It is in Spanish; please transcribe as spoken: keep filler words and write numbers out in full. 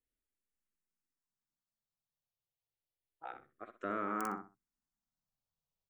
Ah, Está,